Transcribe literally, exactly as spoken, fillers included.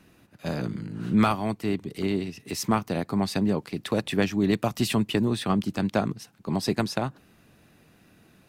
euh, marrante et, et, et smart. Elle a commencé à me dire, ok, toi, tu vas jouer les partitions de piano sur un petit tam-tam. Ça a commencé comme ça.